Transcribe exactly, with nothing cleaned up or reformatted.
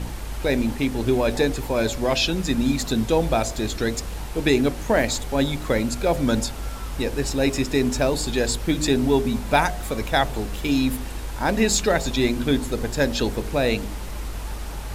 claiming people who identify as Russians in the eastern Donbas district were being oppressed by Ukraine's government. Yet this latest intel suggests Putin will be back for the capital, Kyiv, and his strategy includes the potential for playing